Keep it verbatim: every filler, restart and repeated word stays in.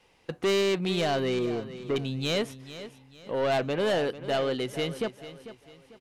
parte mía de, de niñez, o al menos de, de adolescencia,